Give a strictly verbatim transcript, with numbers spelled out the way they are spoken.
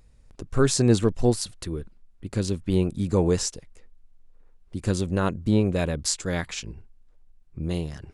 The person is repulsive to it because of being egoistic, because of not being that abstraction, man.